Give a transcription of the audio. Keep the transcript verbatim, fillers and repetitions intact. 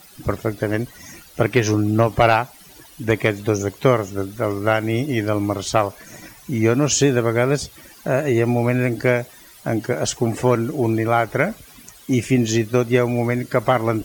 perfectament, perquè és un no parar d'aquests dos actors, del Dani i del Marçal. I jo no sé, de vegades eh, hi ha moments en què, en què es confon un i l'altre, i fins i tot hi ha un moment que parlen